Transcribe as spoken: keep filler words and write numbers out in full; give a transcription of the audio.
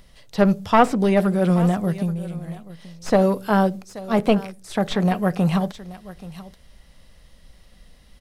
to possibly ever go to a networking meeting. Right? So, uh, so I think uh, structured networking helps.